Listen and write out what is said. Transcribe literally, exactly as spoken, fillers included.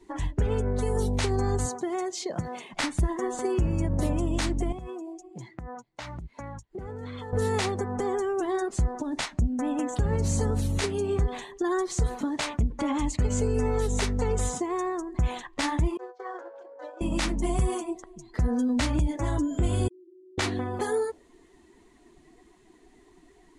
Make you feel special as I see you, baby. Never have I ever been around someone who makes life so free and life so fun. And as crazy as it may sound, I ain't joking, baby. Cause when I'm in